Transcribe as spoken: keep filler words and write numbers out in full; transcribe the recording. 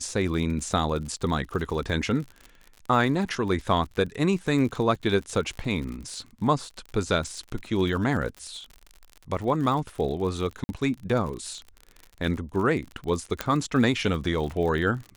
saline solids to my critical attention, I naturally thought that anything collected at such pains must possess peculiar merits. But one mouthful was a complete dose, and great was the consternation of the old warrior